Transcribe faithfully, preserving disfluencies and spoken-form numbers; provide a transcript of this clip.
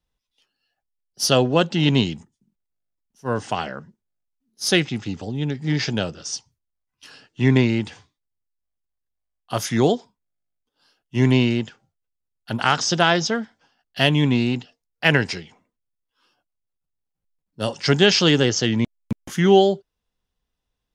So what do you need for a fire? Safety people, you, you should know this. You need a fuel, you need an oxidizer, and you need energy. Now, traditionally, they say you need fuel,